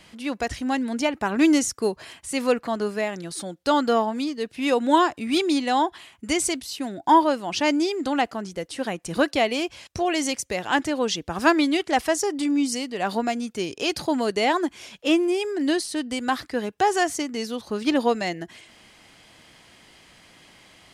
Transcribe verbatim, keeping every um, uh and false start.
au patrimoine mondial par l'UNESCO. Ces volcans d'Auvergne sont endormis depuis au moins huit mille ans. Déception en revanche à Nîmes, dont la candidature a été recalée. Pour les experts interrogés par vingt minutes, la façade du musée de la romanité est trop moderne et Nîmes ne se démarquerait pas assez des autres villes romaines.